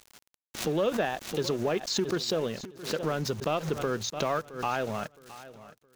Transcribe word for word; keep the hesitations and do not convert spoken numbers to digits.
Below that is a white supercilium that runs above the bird's dark eye line.